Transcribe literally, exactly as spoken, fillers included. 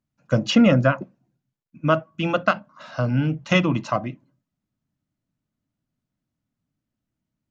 搿轻两者没并没得很太大的差别。